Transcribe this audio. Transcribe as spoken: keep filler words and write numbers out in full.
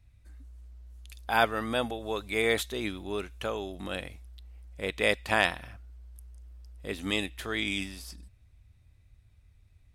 I remember what Gary Stevens would have told me at that time. As many trees